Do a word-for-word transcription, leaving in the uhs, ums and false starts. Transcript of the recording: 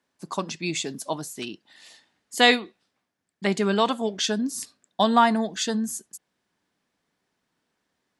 the contributions of a seat. So they do a lot of auctions, online auctions.